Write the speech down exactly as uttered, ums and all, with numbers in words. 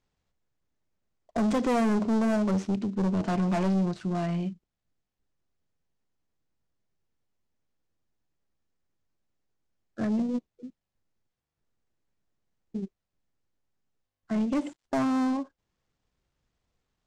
언제든 궁금한 거 있으면 또 물어봐. 나랑 알려주는 거 좋아해. 아니, 음, 알겠어.